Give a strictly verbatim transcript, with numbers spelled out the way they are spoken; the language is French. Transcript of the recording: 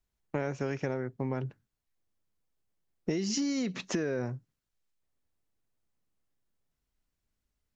Ouais, c'est vrai qu'elle avait pas mal. Égypte!